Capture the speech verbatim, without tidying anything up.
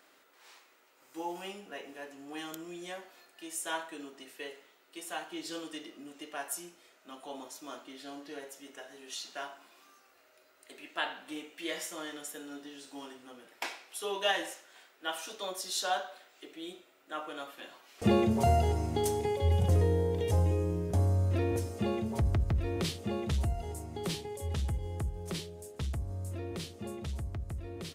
boring, like nous dit moins ennuyant que ça que nous t'ai fait, que ça que Jean nous t'ai nous t'ai parti dans le commencement, que Jean nous t'ai activé là je chita et puis pas de pièces en dans scène nous t'ai juste gonflé non mais. So guys, n'a shoot un petit shot et puis n'a pas à faire.